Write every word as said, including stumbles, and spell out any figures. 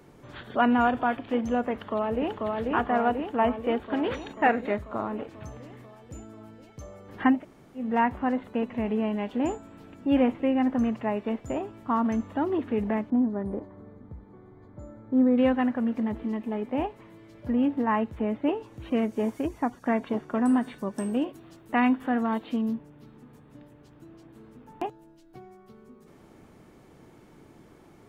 One hour పాటు fridge లో పెట్టుకోవాలి. ఆ తర్వాత స్లైస్ చేసుకుని సర్వ్ చేసుకోవాలి. అంతే, ఈ బ్లాక్ ఫారెస్ట్ కేక్ రెడీ అయినట్లే. ఈ రెసిపీ కనుక మీరు ట్రై చేస్తే కామెంట్స్లో మీ ఫీడ్బ్యాక్ని ఇవ్వండి. ఈ వీడియో కనుక మీకు నచ్చినట్లయితే ప్లీజ్ లైక్ చేసి షేర్ చేసి సబ్స్క్రైబ్ చేసుకోవడం మర్చిపోకండి. Thanks for watching.